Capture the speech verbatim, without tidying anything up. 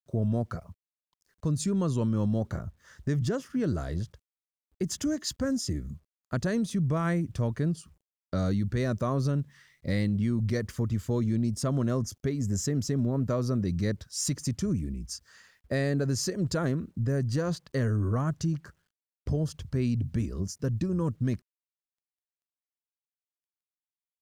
kuomoka. Consumers wameomoka. They've just realized it's too expensive. At times you buy tokens, uh, you pay a thousand and you get forty-four units. Someone else pays the same, same one thousand, they get sixty-two units. And at the same time, they're just erratic postpaid bills that do not make